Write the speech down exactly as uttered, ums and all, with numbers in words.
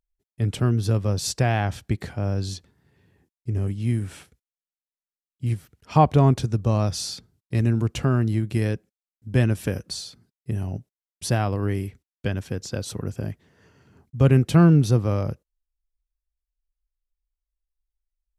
in terms of a staff because, you know, you've you've hopped onto the bus and in return you get benefits, you know, salary, benefits, that sort of thing. But in terms of a